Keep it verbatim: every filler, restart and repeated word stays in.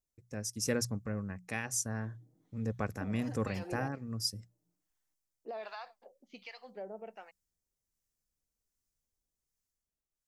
Quizás quisieras comprar una casa, un departamento, Bueno, mira, rentar, no sé. la verdad, si quiero comprar un apartamento,